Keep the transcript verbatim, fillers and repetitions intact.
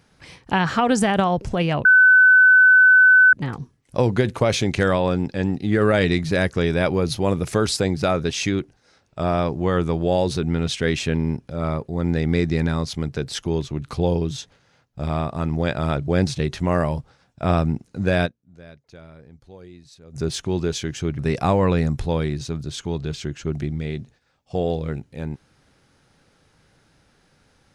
Uh, how does that all play out now? Oh, good question, Carol. And and you're right, exactly. That was one of the first things out of the chute uh, where the Walz administration, uh, when they made the announcement that schools would close uh, on uh, Wednesday, tomorrow, um, that that uh, employees of the school districts would, the hourly employees of the school districts would be made whole, or, and